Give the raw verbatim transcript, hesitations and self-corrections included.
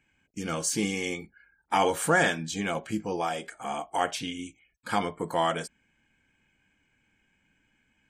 you know, seeing our friends, you know, people like uh, Archie, comic book artist,